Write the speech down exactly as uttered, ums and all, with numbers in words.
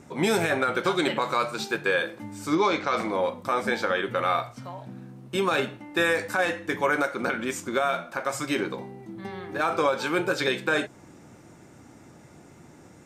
ミュンヘンなんて特に爆発しててすごい数の感染者がいるから、今行って帰ってこれなくなるリスクが高すぎると、うん、であとは自分たちが行きたい